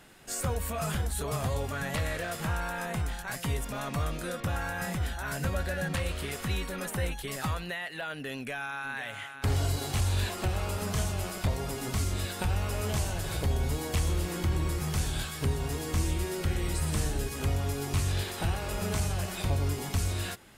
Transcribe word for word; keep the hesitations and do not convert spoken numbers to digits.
So far, so I hold my head up high. I kiss my mom goodbye. I know I gotta make it, please don't mistake it, I'm that London guy.